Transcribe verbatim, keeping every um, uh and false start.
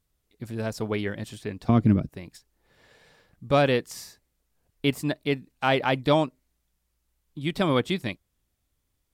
if that's the way you're interested in talking about things. But it's, it's, it, I, I don't, you tell me what you think.